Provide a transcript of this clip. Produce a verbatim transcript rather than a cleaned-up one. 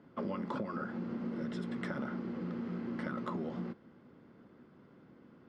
one corner. That'd just be kind of kind of cool.